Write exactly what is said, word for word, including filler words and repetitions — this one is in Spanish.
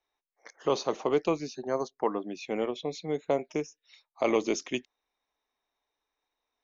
Los alfabetos diseñados por los misioneros son semejantes a los descritos por los romanos.